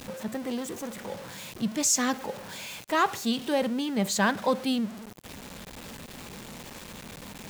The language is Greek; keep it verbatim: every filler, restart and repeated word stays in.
Θα ήταν τελείως διαφορετικό. Είπε σάκο. Κάποιοι το ερμήνευσαν ότι